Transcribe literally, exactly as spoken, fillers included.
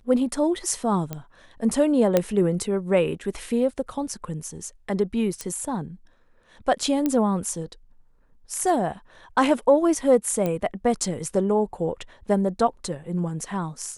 When he told his father, Antoniello flew into a rage with fear of the consequences and abused his son. But Cienzo answered, "Sir, I have always heard say that better is the law court than the doctor in one's house.